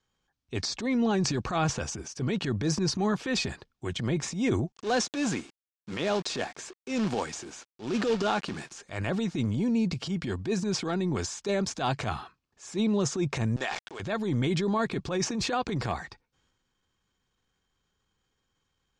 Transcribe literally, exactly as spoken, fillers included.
It streamlines your processes to make your business more efficient, which makes you less busy. Mail checks, invoices, legal documents, and everything you need to keep your business running with Stamps dot com. Seamlessly connect with every major marketplace and shopping cart.